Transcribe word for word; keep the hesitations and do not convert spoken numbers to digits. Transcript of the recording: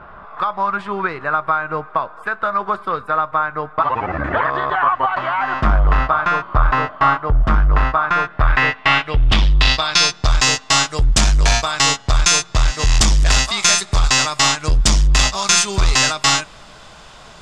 Com a mão no joelho, ela vai no pau. Sentando gostoso, ela vai no pau. Vai no pau, vai no pau, no pau, no pau, no pau, no pau, no pau, no pau, no pau, no pau, no pau, no pau, no pau, no pau. Ela fica de quatro, ela vai no pau. Com a mão no joelho, ela vai.